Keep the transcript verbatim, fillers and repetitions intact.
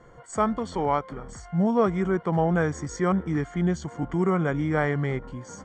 Santos o Atlas. Mudo Aguirre toma una decisión y define su futuro en la Liga M X.